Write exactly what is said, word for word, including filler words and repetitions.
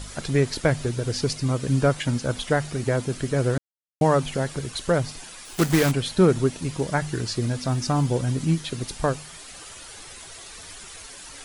To be expected that a system of inductions abstractly gathered together, more abstractly expressed, would be understood with equal accuracy in its ensemble and in each of its parts.